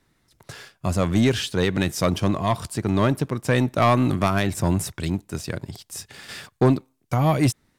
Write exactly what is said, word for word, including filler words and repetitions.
Also wir streben jetzt dann schon achtzig und neunzig Prozent an, weil sonst bringt das ja nichts. Und da ist